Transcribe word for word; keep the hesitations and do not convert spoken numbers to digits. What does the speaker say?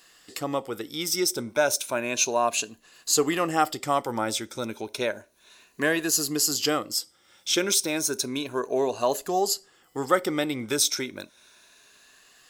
to come up with the easiest and best financial option, so we don't have to compromise your clinical care. Mary, this is Missus Jones. She understands that to meet her oral health goals, we're recommending this treatment.